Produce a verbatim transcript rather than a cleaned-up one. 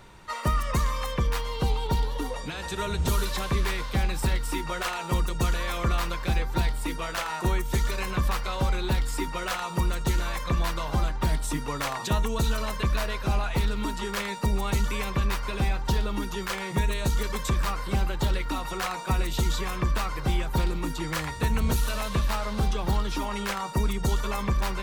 natural जोड़ी छाती देख कहने सेक्सी बड़ा नोट बड़े उड़ांदा करे फ्लैक्सी बड़ा कोई फिक्र ना फाका और रिलैक्सी बड़ा मुंडा जिना है कमांदा होना टैक्सी बड़ा जादू अल्लना ते करे काला इल्म जिवें कुआं इंटियां दा निकले आ चिलम जिवें मेरे अगे पिछे खाकियां दा चले काफला काले शीशियां नु ढकदी आ फिल्म जिवें तीन मित्तरां दे फार्म जो होण सोनियां पूरी बोतलां मकाउंदे